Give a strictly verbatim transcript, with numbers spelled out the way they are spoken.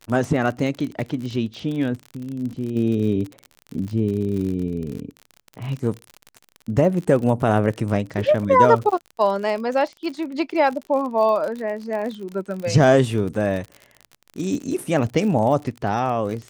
Mas assim, ela tem aquele, aquele jeitinho assim de. De. É que eu... Deve ter alguma palavra que vai encaixar melhor. Criada por vó, né? Mas eu acho que de, de criada por vó já, já ajuda também. Já ajuda, é. E, enfim, ela tem moto e tal. Esse,